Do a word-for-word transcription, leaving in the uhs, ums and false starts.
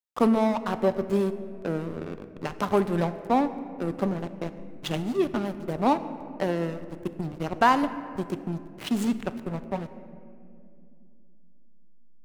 comment aborder euh, la parole de l'enfant, euh, comment la faire jaillir, hein, évidemment, euh, des techniques verbales, des techniques physiques lorsque l'enfant est